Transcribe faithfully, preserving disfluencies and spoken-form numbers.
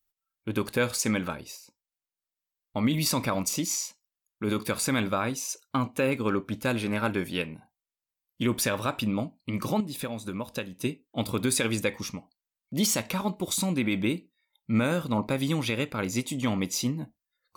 le docteur Semmelweis. En mille huit cent quarante-six, le docteur Semmelweis intègre l'hôpital général de Vienne. Il observe rapidement une grande différence de mortalité entre deux services d'accouchement. dix à quarante pour cent des bébés meurent dans le pavillon géré par les étudiants en médecine